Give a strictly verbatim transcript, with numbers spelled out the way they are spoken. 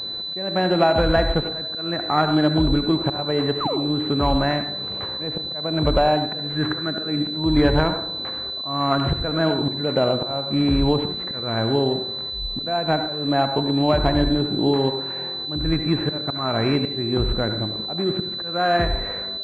Channel पे तो like subscribe कर लें। आज मेरा मूड बिल्कुल ख़राब है। जब न्यूज़ सुना मैं मेरे सब्सक्राइबर ने बताया जिसका मैं कल इंटरव्यू लिया था, जिसका कल मैं वीडियो डाला था कि वो स्विच कर रहा है, वो बताया था कल मैं आपको कि मोबाइल फाइनेंस में वो मंथली तीस हज़ार कमा रहा है, ये देखिए उसका एकदम अभी वो स्विच कर रहा है।